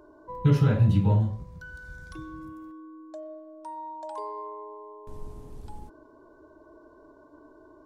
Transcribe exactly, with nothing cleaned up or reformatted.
要出来看极光吗？